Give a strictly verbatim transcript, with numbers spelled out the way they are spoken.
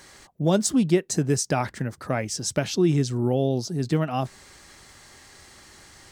Once we get to this doctrine of Christ, especially his roles, his different off.